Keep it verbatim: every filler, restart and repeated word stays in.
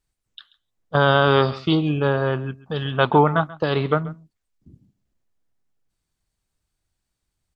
آه في ال- ال- اللاجونة تقريبا.